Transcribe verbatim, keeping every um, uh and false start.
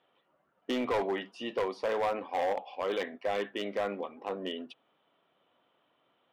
邊個會知道西灣河海寧街邊間雲吞麵